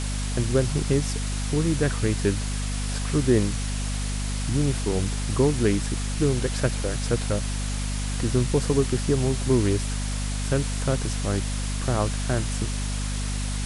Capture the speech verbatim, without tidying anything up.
and when he is fully decorated, screwed in, uniformed, gold-laced, plumed, et cetera, et cetera, it is impossible to feel more glorious, self-satisfied, proud, handsome.